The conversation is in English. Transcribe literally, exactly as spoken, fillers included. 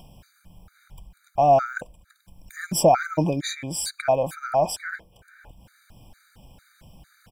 Uh, so I don't think she's got a flask.